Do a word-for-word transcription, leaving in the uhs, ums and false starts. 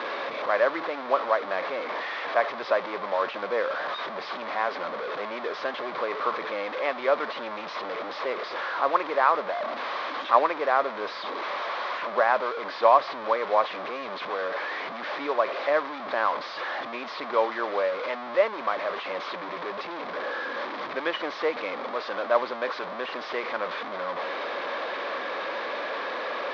Right, everything went right in that game. Back to this idea of a margin of error. This team has none of it. They need to essentially play a perfect game, and the other team needs to make mistakes. I want to get out of that. I want to get out of this rather exhausting way of watching games where you feel like every bounce needs to go your way, and then you might have a chance to beat a good team. The Michigan State game, listen, that was a mix of Michigan State kind of, you know,